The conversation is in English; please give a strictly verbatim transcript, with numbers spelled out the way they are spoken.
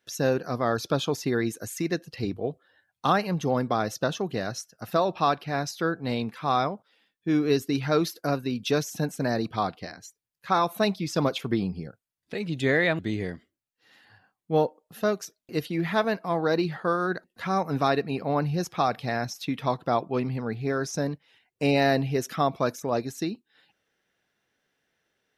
episode of our special series, A Seat at the Table. I am joined by a special guest, a fellow podcaster named Kyle, who is the host of the Just Cincinnati podcast. Kyle, thank you so much for being here. Thank you, Jerry. I'm going to be here. Well, folks, if you haven't already heard, Kyle invited me on his podcast to talk about William Henry Harrison and his complex legacy.